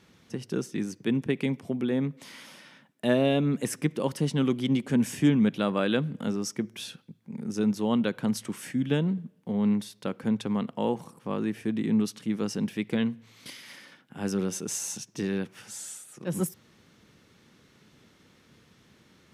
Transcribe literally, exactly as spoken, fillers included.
Das, dieses Bin-Picking-Problem. Ähm, es gibt auch Technologien, die können fühlen mittlerweile. Also es gibt Sensoren, da kannst du fühlen und da könnte man auch quasi für die Industrie was entwickeln. Also das ist... Die, das, das ist